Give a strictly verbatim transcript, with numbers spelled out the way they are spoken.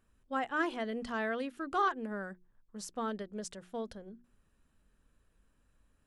"Why, I had entirely forgotten her," responded Mister Fulton.